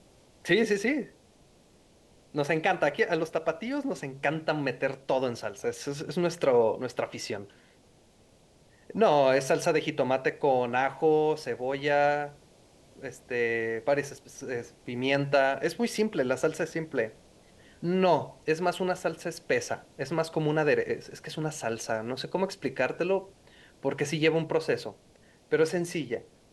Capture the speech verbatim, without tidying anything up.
Sí, sí, sí. Nos encanta. Aquí a los tapatíos nos encanta meter todo en salsa. Es, es- es nuestro, nuestra afición. No, es salsa de jitomate con ajo, cebolla, este, varias espe- es- pimienta. Es muy simple, la salsa es simple. No, es más una salsa espesa. Es más como una adere- es, es que es una salsa. No sé cómo explicártelo porque sí lleva un proceso, pero es sencilla.